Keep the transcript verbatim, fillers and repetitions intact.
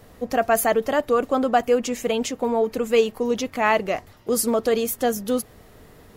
ultrapassar o trator quando bateu de frente com outro veículo de carga. Os motoristas dos